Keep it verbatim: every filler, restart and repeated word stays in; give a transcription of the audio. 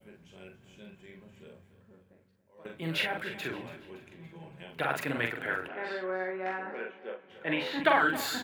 Sign it, send it to you myself. In chapter two, God's going to make a paradise. Everywhere, yeah. And he starts